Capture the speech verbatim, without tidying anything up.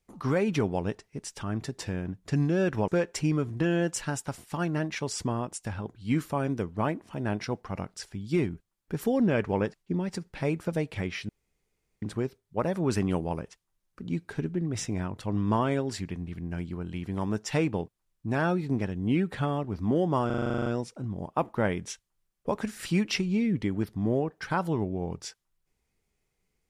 Grade your wallet, it's time to turn to NerdWallet. Their team of nerds has the financial smarts to help you find the right financial products for you. Before NerdWallet, you might have paid for vacations with whatever was in your wallet, but you could have been missing out on miles you didn't even know you were leaving on the table. Now you can get a new card with more miles and more upgrades. What could future you do with more travel rewards?